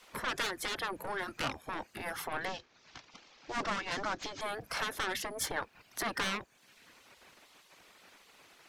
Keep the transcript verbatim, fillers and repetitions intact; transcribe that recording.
扩大家政工人保护与福利。物种援助基金开放申请，最高